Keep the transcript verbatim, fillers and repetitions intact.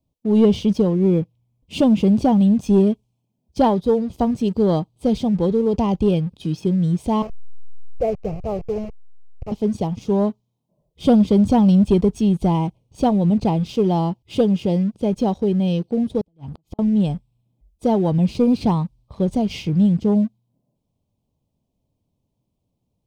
五月十九日，圣神降临节，教宗方济各在圣伯多禄大殿举行弥撒。在讲道中，他分享说，圣神降临节的记载向我们展示了圣神在教会内工作的两个方面，在我们身上和在使命中。